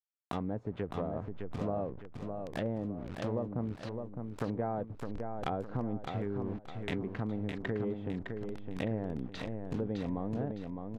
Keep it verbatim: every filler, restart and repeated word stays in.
a message of, uh, message of love, love, and the love comes, the love comes from God, from God, uh, coming to uh, coming to and becoming His creation, creation, and, and living among us.